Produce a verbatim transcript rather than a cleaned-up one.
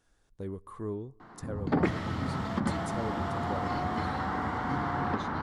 They were cruel, terrible things, too terrible to dwell on.